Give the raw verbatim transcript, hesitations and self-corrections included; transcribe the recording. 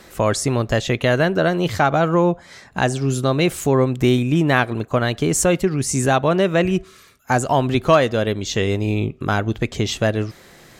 فارسی منتشر کردن دارن این خبر رو از روزنامه فروم دیلی نقل میکنن که یه سایت روسی زبانه ولی از آمریکا اداره میشه، یعنی مربوط به کشور